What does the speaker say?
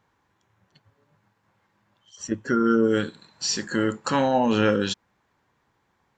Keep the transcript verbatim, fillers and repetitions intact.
C'est que, c'est que quand je-